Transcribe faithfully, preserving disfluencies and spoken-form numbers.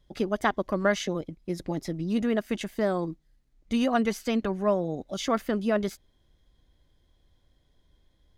okay, what type of commercial it is going to be. You're doing a feature film. Do you understand the role? A short film, do you understand?